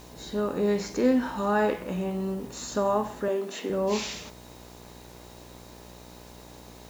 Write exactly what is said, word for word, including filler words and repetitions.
So it is still hot and soft French loaf.